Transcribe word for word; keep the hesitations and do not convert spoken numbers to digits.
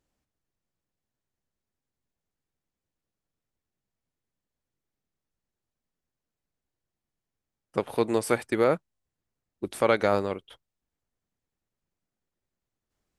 طب خد نصيحتي بقى واتفرج على ناروتو.